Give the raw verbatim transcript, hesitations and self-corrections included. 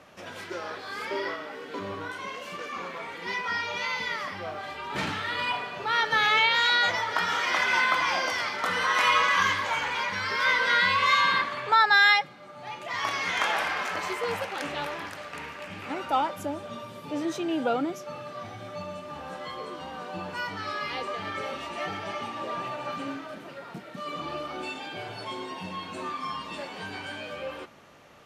I thought so. Doesn't she need bonus?